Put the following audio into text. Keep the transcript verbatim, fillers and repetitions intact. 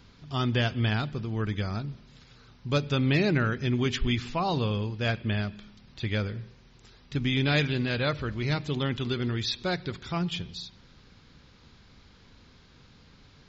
on that map of the Word of God, but the manner in which we follow that map together. To be united in that effort, we have to learn to live in respect of conscience.